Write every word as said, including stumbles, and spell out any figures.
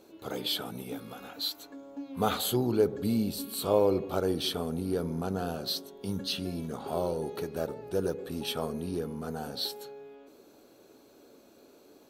پریشانی من است. محصول بیست سال پریشانی من است این چین ها که در دل پیشانی من است.